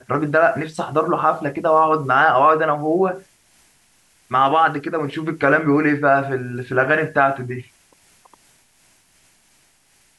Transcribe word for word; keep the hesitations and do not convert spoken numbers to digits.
الراجل ده نفسي احضر له حفله كده واقعد معاه، او اقعد انا وهو مع بعض كده ونشوف الكلام بيقول ايه بقى في ال- في الاغاني بتاعته دي.